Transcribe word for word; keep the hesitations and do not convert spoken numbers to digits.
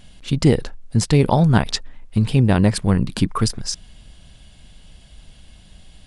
She did, and stayed all night, and came down next morning to keep Christmas.